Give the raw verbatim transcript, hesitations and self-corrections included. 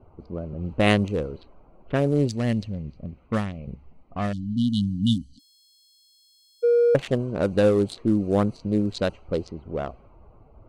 lemon banjos, Chinese lanterns, and frying are leading meat. Of those who once knew such places well.